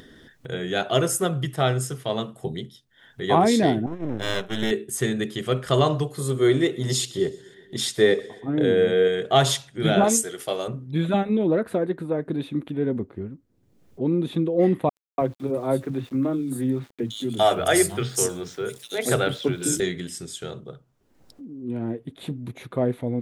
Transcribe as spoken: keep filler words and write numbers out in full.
Ee, yani arasından bir tanesi falan komik ya da Aynen, şey aynen. e, böyle senin de keyif var. Kalan dokuzu böyle ilişki işte Aynen. e, aşk Düzen, reelsleri falan. düzenli olarak sadece kız arkadaşımkilere bakıyorum. Onun dışında on farklı arkadaşımdan Reels bekliyordur şu Abi an ayıptır ya. sorması. Ne kadar Açıp süredir bakayım. sevgilisiniz şu anda? Yani iki buçuk ay falan